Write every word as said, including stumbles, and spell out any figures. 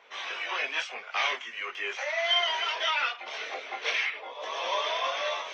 If you win this one, I'll give you a kiss.